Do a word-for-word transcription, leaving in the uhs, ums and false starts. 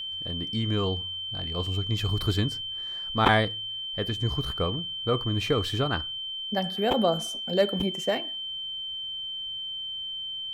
En de e-mail, nou, die was ons ook niet zo goed gezind. Maar het is nu goed gekomen. Welkom in de show, Susanna. Dankjewel, Bas. Leuk om hier te zijn.